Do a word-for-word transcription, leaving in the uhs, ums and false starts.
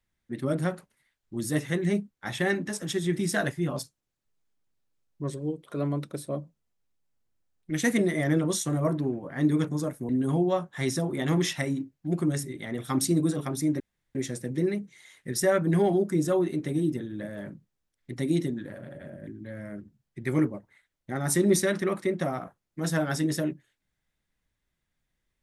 بتواجهك وازاي تحلها عشان تسال شات جي بي تي يساعدك فيها اصلا. مظبوط، كلام منطقي صح. انا شايف ان يعني انا بص انا برضو عندي وجهه نظر في ان هو هيساوي، يعني هو مش هي ممكن مس... يعني ال خمسين الجزء ال خمسين ده مش هيستبدلني، بسبب ان هو ممكن يزود انتاجيه ال انتاجيه ال ال الديفلوبر. يعني على سبيل المثال دلوقتي انت مثلا على سبيل المثال